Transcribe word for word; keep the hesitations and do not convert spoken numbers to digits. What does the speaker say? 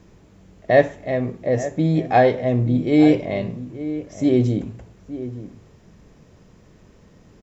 F M S P, I M D A and C A G